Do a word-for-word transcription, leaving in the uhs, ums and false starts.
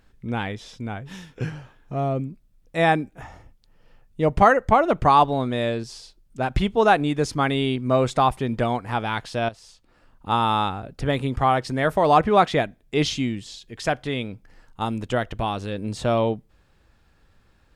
Nice, nice. Um, and you know, part part of the problem is that people that need this money most often don't have access uh, to banking products, and therefore a lot of people actually had issues accepting um, the direct deposit. And so